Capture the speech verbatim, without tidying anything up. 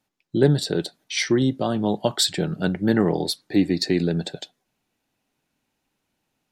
Limited, Shree Bimal Oxygen and Minerals Pvt Ltd.